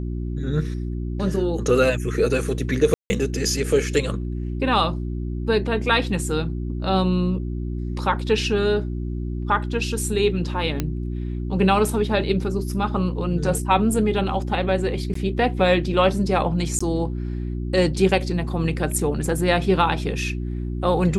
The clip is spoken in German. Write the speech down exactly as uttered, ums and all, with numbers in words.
Mhm. Und so. Und hat er einfach, hat er einfach die Bilder verwendet, die sie verstehen. Genau. Gleichnisse. Ähm, praktische, praktisches Leben teilen. Und genau das habe ich halt eben versucht zu machen. Und mhm. das haben sie mir dann auch teilweise echt gefeedbackt, weil die Leute sind ja auch nicht so äh, direkt in der Kommunikation. Ist ja sehr hierarchisch. Äh, und du